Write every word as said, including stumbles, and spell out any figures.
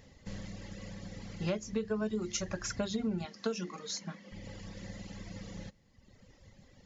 Я тебе говорю, что так скажи мне, тоже грустно.